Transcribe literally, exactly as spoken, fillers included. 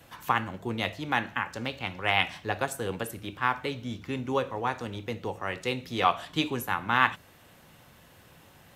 ฟันของคุณเนี่ยที่มันอาจจะไม่แข็งแรงแล้วก็เสริมประสิทธิภาพได้ดีขึ้นด้วยเพราะว่าตัวนี้เป็นตัวคอลลาเจนเพียวที่คุณสามารถ